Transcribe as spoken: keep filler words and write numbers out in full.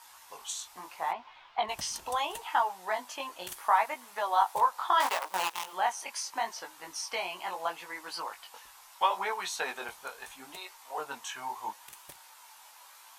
Loose. Okay. And explain how renting a private villa or condo may be less expensive than staying at a luxury resort. Well, we always say that if, if you need more than two who